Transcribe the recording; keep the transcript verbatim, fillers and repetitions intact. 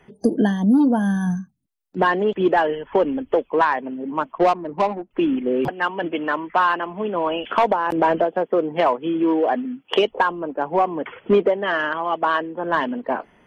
ตุลานี่ว่าบ้านนี้ปีใดฝนมันตกหลายมันมาท่วมมันท่วมทุกปีเลยน้ำมันเป็นน้ำปลาน้ำห้วยน้อยเข้าบ้านบ้านประชาชนแถวที่อยู่อันเขตต่ำมันก็ท่วมหมดมีแต่นาเพราะว่าบ้านส่วนหลายมันก็